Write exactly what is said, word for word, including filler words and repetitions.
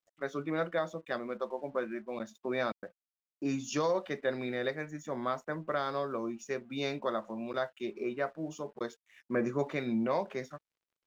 resulta en el caso que a mí me tocó competir con ese estudiante. Y yo que terminé el ejercicio más temprano, lo hice bien con la fórmula que ella puso, pues me dijo que no, que esa